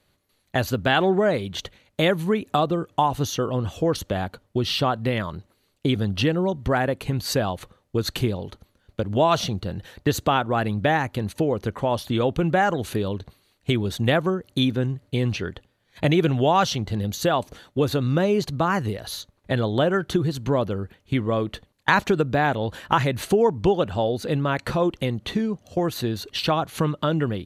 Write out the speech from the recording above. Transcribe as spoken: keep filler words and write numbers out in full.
As the battle raged, every other officer on horseback was shot down. Even General Braddock himself was killed. But Washington, despite riding back and forth across the open battlefield, he was never even injured. And even Washington himself was amazed by this. In a letter to his brother, he wrote, "After the battle, I had four bullet holes in my coat and two horses shot from under me.